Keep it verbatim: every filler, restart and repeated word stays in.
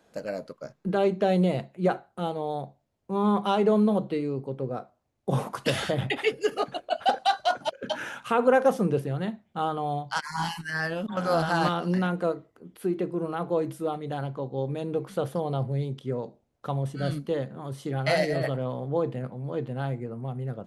だからとか。大体ね、いや、あの、うん、I don't know っていうことが多くてはぐらかすんですよね。あの、ああ、なるほど。あー、まあ、はい。なんかついてくるな、こいつは、みたいな、こう、こう面倒くさそうな雰囲気を醸しうん。出して、うん知らないよ、そええ、れを覚えて、覚えてないけど、まあ見なかっ